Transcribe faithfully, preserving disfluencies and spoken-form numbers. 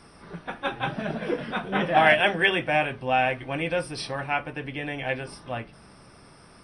Alright, I'm really bad at Blag. When he does the short hop at the beginning, I just, like,